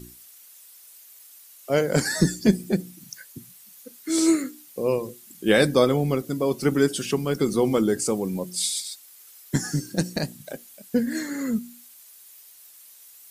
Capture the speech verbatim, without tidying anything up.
أيوة. اه يعدوا عليهم هما الاثنين بقى، وتريبل اتش وشون مايكلز هما اللي يكسبوا الماتش.